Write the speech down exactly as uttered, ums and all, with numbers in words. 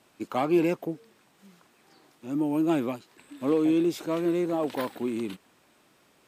Ikagi leko. E mo ngai vai. Alo ele skagi le ga uka ku i.